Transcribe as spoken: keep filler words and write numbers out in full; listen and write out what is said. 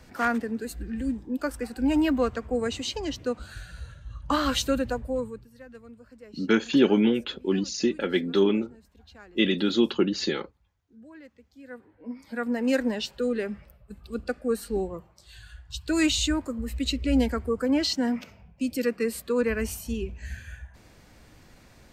канты. Ну, то есть, люди, ну, как сказать, вот у меня не было такого ощущения, что а, что-то такое вот из ряда вон выходящее. Buffy remonte au lycée avec Dawn et les deux autres lycéens. Более такие равномерные, что ли, вот, вот такое слово. Что еще, как бы, впечатление какое? Конечно, Питер — это история России.